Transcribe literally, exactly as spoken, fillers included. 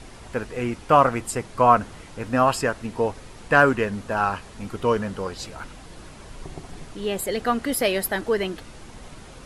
että ei tarvitsekaan, että ne asiat niin kuin täydentää niin kuin toinen toisiaan. Jes, eli on kyse jostain kuitenkin